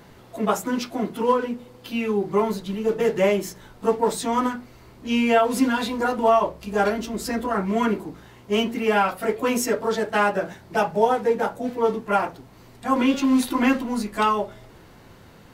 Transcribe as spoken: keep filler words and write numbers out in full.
com bastante controle que o bronze de liga B dez proporciona, e a usinagem gradual, que garante um centro harmônico entre a frequência projetada da borda e da cúpula do prato. Realmente um instrumento musical